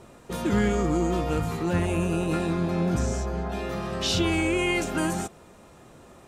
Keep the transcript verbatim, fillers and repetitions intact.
through the flames. She's the